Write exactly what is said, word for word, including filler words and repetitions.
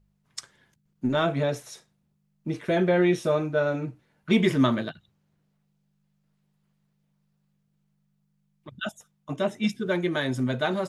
Na, wie heißt's? Nicht Cranberry, sondern Ribiselmarmelade. Und das, und das isst du dann gemeinsam, weil dann hast